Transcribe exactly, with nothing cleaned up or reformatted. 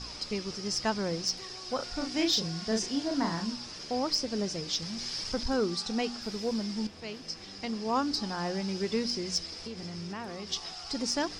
to be able to discover is, what provision does either man or civilization propose to make for the woman whom fate and wanton irony reduces, even in marriage, to the self